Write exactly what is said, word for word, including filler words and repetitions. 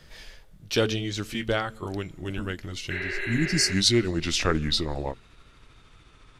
judging user feedback, or when when you're making those changes? We just use it, and we just try to use it on a lot.